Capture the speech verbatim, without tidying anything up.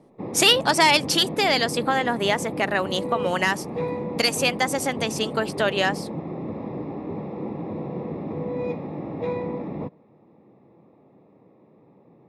Sí, o sea, el chiste de los Hijos de los Días es que reunís como unas trescientas sesenta y cinco historias.